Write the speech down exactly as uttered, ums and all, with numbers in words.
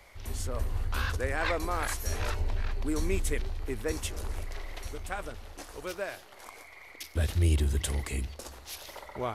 So, they have a master. We'll meet him, eventually. The tavern, over there. Let me do the talking. Why?